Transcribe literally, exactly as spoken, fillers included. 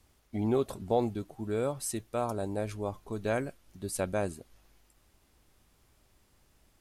Une autre bande de couleur sépare la nageoire caudale de sa base.